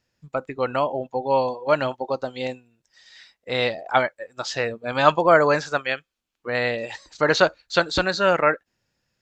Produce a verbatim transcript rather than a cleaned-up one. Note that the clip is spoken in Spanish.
empático no, o un poco, bueno, un poco también, eh, a ver, no sé, me, me da un poco de vergüenza también, eh, pero eso, son, son esos errores,